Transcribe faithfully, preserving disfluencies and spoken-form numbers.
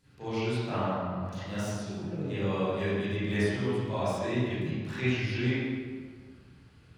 Pour juste en en criant ciseaux, là, il y a il y a il y a des blessures du passé, il y a des préjugés